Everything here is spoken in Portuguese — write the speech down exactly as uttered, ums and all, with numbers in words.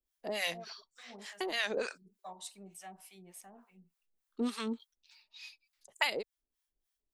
É, É, eu gosto muito, assim, é, hã de esporte que me desafia, sabe? Uhum. É